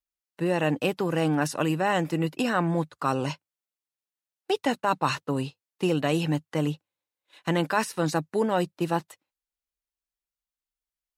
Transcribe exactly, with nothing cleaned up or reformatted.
Pyörän eturengas oli vääntynyt ihan mutkalle. Mitä tapahtui? Tilda ihmetteli. Hänen kasvonsa punoittivat